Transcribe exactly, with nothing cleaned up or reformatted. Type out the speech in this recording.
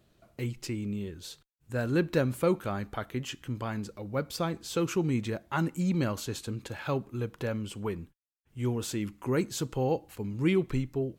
eighteen years. Their Lib Dem Foci package combines a website, social media and email system to help Lib Dems win. You'll receive great support from real people